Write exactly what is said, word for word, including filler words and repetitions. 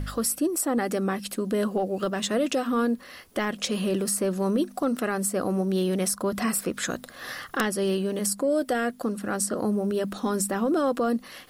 نخستین سند مکتوب حقوق بشر جهان در چهل و سومین کنفرانس عمومی یونسکو تصویب شد. اعضای یونسکو در کنفرانس عمومی پانزدهم آبان